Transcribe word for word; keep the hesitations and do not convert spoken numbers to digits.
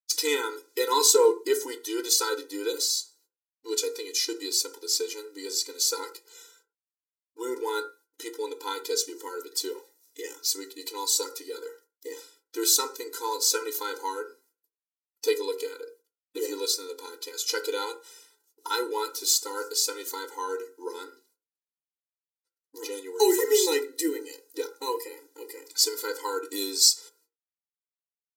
can, and also, if we do decide to do this, which I think it should be a simple decision because it's going to suck, we would want people in the podcast to be a part of it too. Yeah. So we you can all suck together. Yeah. There's something called seventy-five hard. Take a look at it. If yeah. you listen to the podcast, check it out. I want to start a seventy-five hard run. January Oh, you first. Mean like doing it? Yeah. Oh, okay. Okay. seventy-five hard is